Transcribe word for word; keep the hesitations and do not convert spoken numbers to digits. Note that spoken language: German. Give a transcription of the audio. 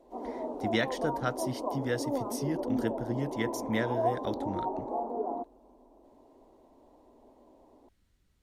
Die Werkstatt hat sich diversifiziert und repariert jetzt mehrere Automaten.